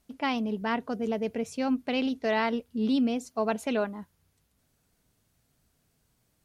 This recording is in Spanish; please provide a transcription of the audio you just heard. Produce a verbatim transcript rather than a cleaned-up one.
en el marco de la Depresión Prelitoral Limes o Barcelona.